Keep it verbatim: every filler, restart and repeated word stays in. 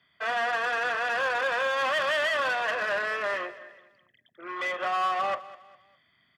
मेरा